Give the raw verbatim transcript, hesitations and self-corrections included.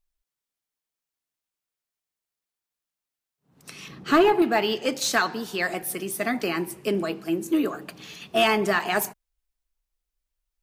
Hi everybody, it's Shelby here at City Center Dance in White Plains, New York. And uh, as